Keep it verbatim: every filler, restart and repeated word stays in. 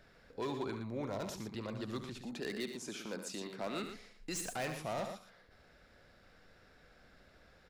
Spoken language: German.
Euro im Monat, mit dem man hier wirklich gute Ergebnisse schon erzielen kann, ist einfach